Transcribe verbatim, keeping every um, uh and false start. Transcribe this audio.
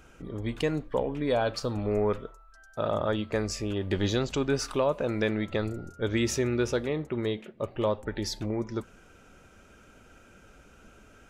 We can probably add some more uh, you can see divisions to this cloth, and then we can resim this again to make a cloth pretty smooth look.